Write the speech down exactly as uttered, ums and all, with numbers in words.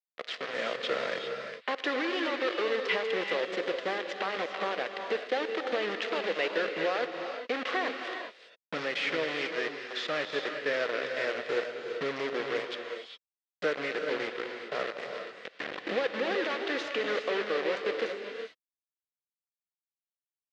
From the outside. After reading over early test results of the plant's final product, the self-proclaimed troublemaker was impressed. When they show me the scientific data and the removal rates, led me to believe it out of it. What won Doctor Skinner over was that the